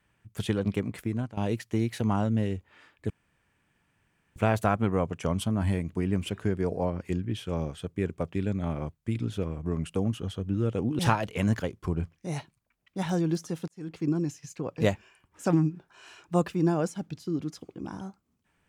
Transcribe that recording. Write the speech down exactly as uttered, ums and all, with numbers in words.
fortæller den gennem kvinder. Der er ikke, det er ikke så meget med... Det plejer at starte med Robert Johnson og Hank Williams, så kører vi over Elvis, og så bliver det Bob Dylan og Beatles og Rolling Stones og så videre derud. Ja. Tager et andet greb på det. Ja, jeg havde jo lyst til at fortælle kvindernes historie, ja. som, hvor kvinder også har betydet utrolig meget.